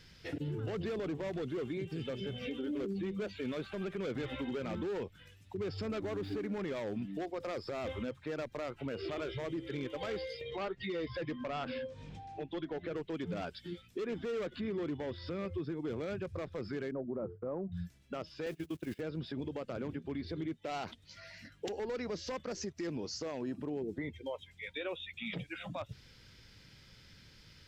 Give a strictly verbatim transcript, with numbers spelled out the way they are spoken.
Bom dia, Lorival, bom dia, ouvintes da cento e cinco vírgula cinco. É assim, nós estamos aqui no evento do governador, começando agora o cerimonial, um pouco atrasado, né? Porque era para começar às nove e trinta, mas claro que isso é de praxe com toda e qualquer autoridade. Ele veio aqui, Lorival Santos, em Uberlândia, para fazer a inauguração da sede do trigésimo segundo Batalhão de Polícia Militar. Ô, ô Lorival, só para se ter noção e para o ouvinte nosso entender, é o seguinte, deixa eu passar.